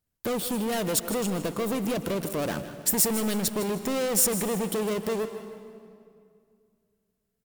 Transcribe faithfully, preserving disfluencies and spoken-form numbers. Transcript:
Το χιλιάδες κρούσματα COVID για πρώτη φορά. Στις Ηνωμένες Πολιτείες εγκρίθηκε για επί...